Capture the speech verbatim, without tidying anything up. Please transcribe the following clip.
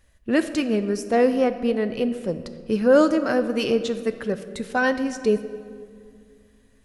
Lifting him as though he had been an infant, he hurled him over the edge of the cliff to find his death